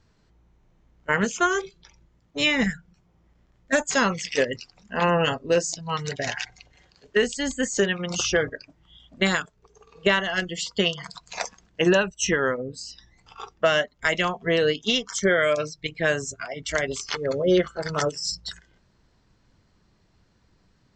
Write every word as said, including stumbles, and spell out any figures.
Parmesan? Yeah, that sounds good. I don't know, list them on the back. But this is the cinnamon sugar. Now, you gotta understand, I love churros, but I don't really eat churros because I try to stay away from most